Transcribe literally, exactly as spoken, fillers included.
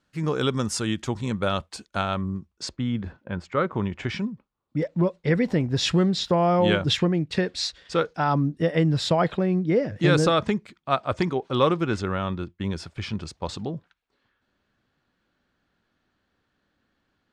Single elements, are you talking about um, speed and stroke or nutrition? Yeah, well, everything, the swim style, yeah. the swimming tips, so, um, and the cycling, yeah. Yeah, the, so I think I think a lot of it is around being as efficient as possible.